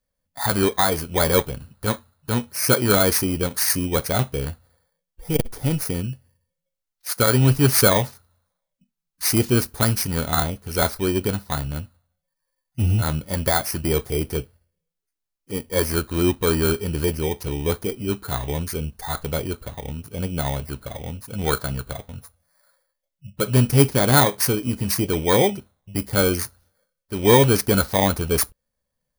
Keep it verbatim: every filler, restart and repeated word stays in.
have your eyes wide open. Don't don't shut your eyes so you don't see what's out there. Pay attention, starting with yourself. See if there's planks in your eye, because that's where you're going to find them. Mm-hmm. Um, and that should be okay to, as your group or your individual, to look at your problems and talk about your problems and acknowledge your problems and work on your problems. But then take that out so that you can see the world, because the world is going to fall into this